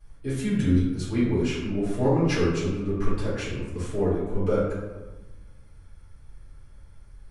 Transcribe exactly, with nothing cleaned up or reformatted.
If you do as we wish, we will form a church under the protection of the fort at Quebec.